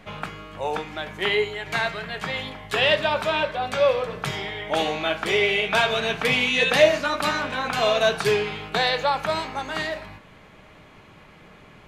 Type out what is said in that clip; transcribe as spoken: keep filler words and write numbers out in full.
Oh ma fille, ma bonne fille, des enfants t'en auras-tu? Oh ma fille, ma bonne fille, des enfants t'en auras-tu? Des enfants, ma mère.